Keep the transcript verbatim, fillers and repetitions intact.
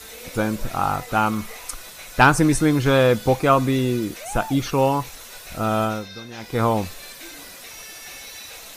cent a tam, tam si myslím, že pokiaľ by sa išlo uh, do nejakého